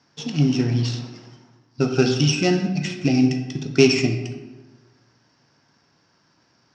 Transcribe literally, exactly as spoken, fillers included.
Injuries. The physician explained to the patient.